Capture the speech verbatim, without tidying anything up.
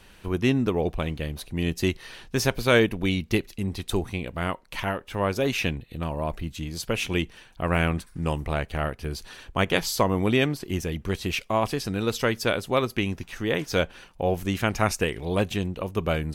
Within the role-playing games community, this episode we dipped into talking about characterization in our R P Gs, especially around non-player characters. My guest, Simon Williams, is a British artist and illustrator, as well as being the creator of the fantastic Legend of the Bones